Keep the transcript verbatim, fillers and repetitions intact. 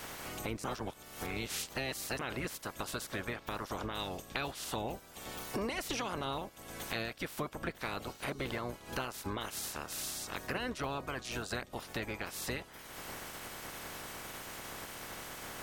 é jornalista, passou a escrever para o jornal El Sol. Nesse jornal é que foi publicado Rebelião das Massas, a grande obra de José Ortega y Gasset,